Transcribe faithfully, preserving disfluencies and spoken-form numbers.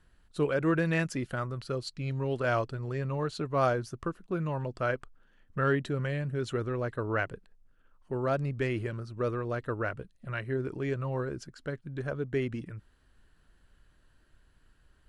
So Edward and Nancy found themselves steamrolled out, and Leonora survives, the perfectly normal type, married to a man who is rather like a rabbit. For Rodney Bayham is rather like a rabbit, and I hear that Leonora is expected to have a baby in